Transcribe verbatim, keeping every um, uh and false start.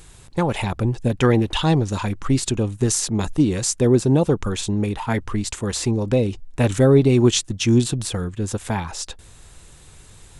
Now it happened that during the time of the high priesthood of this Matthias, there was another person made high priest for a single day, that very day which the Jews observed as a fast.